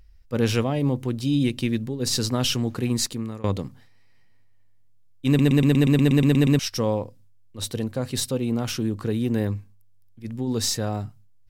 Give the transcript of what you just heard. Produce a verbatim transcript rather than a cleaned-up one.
переживаємо події, які відбулися з нашим українським народом. І не, не, не, не, не, не, не, не, не, що на сторінках історії нашої України відбулося